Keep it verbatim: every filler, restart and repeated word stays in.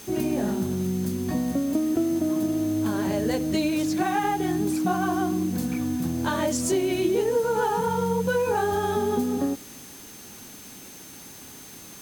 I let these curtains fall. I see you over all.